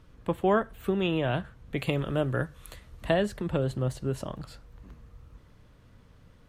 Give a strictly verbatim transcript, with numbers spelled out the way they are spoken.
Before Fumiya became a member, Pez composed most of the songs.